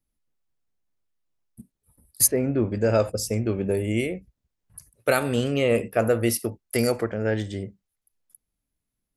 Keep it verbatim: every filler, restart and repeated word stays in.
Sem dúvida, Rafa, sem dúvida. E para mim, é, cada vez que eu tenho a oportunidade de